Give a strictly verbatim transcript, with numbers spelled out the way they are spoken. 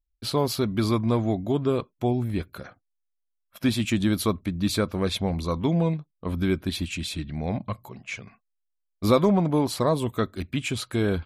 писался без одного года полвека. В тысяча девятьсот пятьдесят восьмом задуман, в две тысячи седьмом окончен. Задуман был сразу как эпическое